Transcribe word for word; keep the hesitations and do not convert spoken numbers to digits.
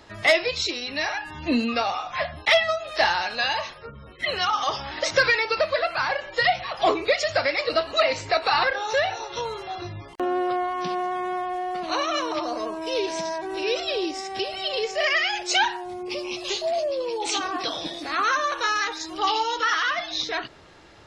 È vicina? No. È lontana? No. Sta venendo da quella parte? O invece sta venendo da questa parte? Oh, kiss, kiss, kiss. Eh, già. Zitto. Brava, Stovascia.